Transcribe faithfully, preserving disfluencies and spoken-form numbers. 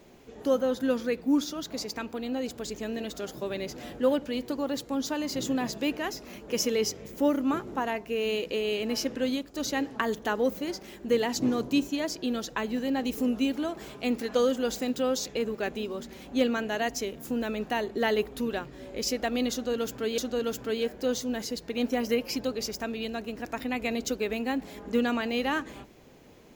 todos los recursos que se están poniendo a disposición de nuestros jóvenes. Luego el proyecto Corresponsales es unas becas que se les forma para que eh, en ese proyecto sean altavoces de las noticias y nos ayuden a difundirlo entre todos los centros educativos. Y el mandarache, fundamental, la lectura. Ese también es otro de los proyectos, otro de los proyectos, unas experiencias de éxito que se están viviendo aquí en Cartagena que han hecho que vengan de una manera